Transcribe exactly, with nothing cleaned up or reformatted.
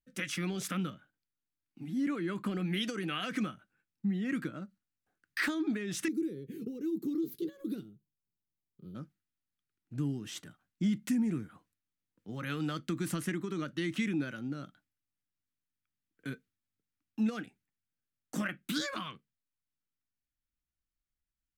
って注文したんだ。見ろよこの緑の悪魔。見えるか？勘弁してくれ。俺を殺す気なのか？あ？どうした？言ってみろよ。俺を納得させることができるならな。え、何？これピーマン？